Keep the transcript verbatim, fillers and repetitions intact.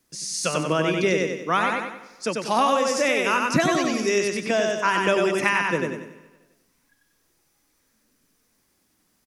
Somebody did, right? So Paul is saying, I'm telling you this because I know it's happening.